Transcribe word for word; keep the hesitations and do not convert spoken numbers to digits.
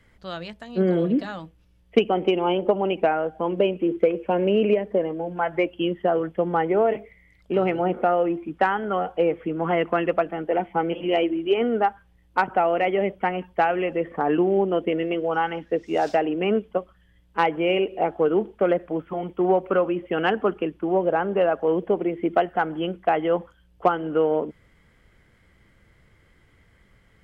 ¿Todavía están incomunicados? Sí, continúan incomunicados. Son veintiséis familias, tenemos más de quince adultos mayores. Los hemos estado visitando, eh, fuimos ayer con el Departamento de la Familia y Vivienda. Hasta ahora ellos están estables de salud, no tienen ninguna necesidad de alimento. Ayer el acueducto les puso un tubo provisional porque el tubo grande de acueducto principal también cayó cuando